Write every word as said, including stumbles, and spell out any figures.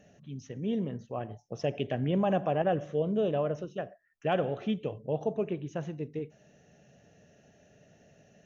quince mil mensuales. O sea que también van a parar al fondo de la obra social. Claro, ojito, ojo porque quizás se te... te